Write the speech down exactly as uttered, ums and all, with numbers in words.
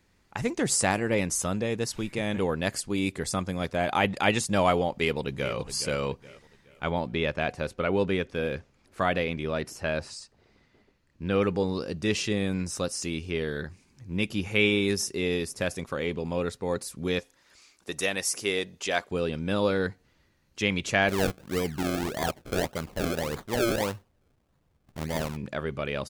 I think there's Saturday and Sunday this weekend or next week or something like that. I, I just know I won't be able to go, able to so go, to go, to go. I won't be at that test, but I will be at the Friday Indy Lights test. Notable additions, let's see here. Nikki Hayes is testing for Able Motorsports with the Dennis Kid, Jack William Miller. Jamie Chadwick will be at Pork on Friday as well. And then everybody else